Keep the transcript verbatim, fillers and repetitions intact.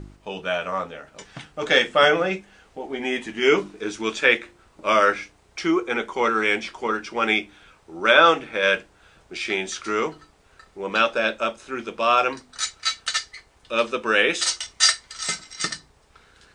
hold that on there. Okay, finally, what we need to do is we'll take our two and a quarter inch quarter twenty round head machine screw. We'll mount that up through the bottom of the brace.